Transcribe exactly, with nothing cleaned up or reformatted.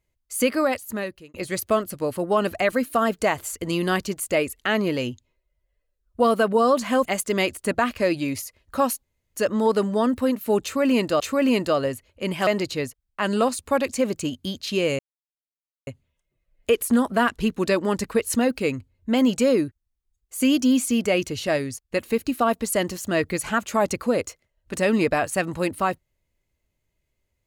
Cigarette smoking is responsible for one of every five deaths in the United States annually, while the World Health estimates tobacco use costs at more than one point four trillion dollars in health expenditures and lost productivity each year. It's not that people don't want to quit smoking. Many do. C D C data shows that fifty-five percent of smokers have tried to quit, but only about seven point five percent